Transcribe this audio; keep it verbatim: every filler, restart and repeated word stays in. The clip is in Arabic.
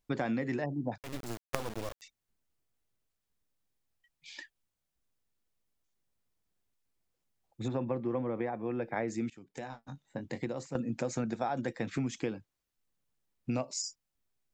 بتاع النادي الاهلي محتاج يتظبط دلوقتي. خصوصا برضو رامي ربيعه بيقول لك عايز يمشي وبتاع، فانت كده اصلا انت اصلا الدفاع عندك كان فيه مشكله، نقص.